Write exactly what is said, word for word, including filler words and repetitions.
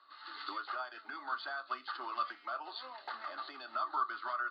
who has guided numerous athletes to Olympic medals and seen a number of his runners